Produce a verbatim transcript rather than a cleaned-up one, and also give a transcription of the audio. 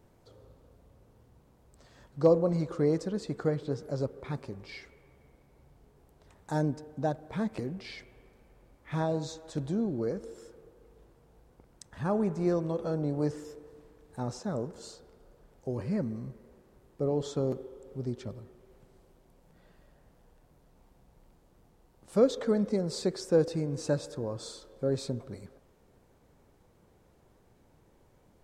God, when He created us, He created us as a package. And that package has to do with how we deal not only with ourselves or Him, but also with each other. First Corinthians six thirteen says to us, very simply,